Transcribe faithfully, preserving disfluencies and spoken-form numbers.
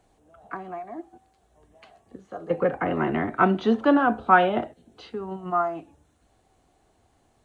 eyeliner. This is a liquid eyeliner. I'm just gonna apply it to my